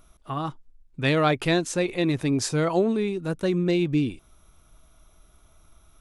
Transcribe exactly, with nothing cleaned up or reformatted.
Ah, there I can't say anything, sir, only that they may be.